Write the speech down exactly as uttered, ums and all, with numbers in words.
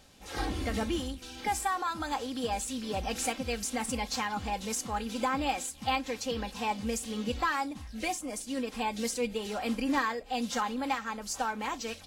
Kagabi, kasama ang mga A B S C B N executives na sina Channel Head Miz Cory Vidanes, Entertainment Head Miz Linggitan, Business Unit Head Mister Deo Endrinal, and Johnny Manahan of Star Magic,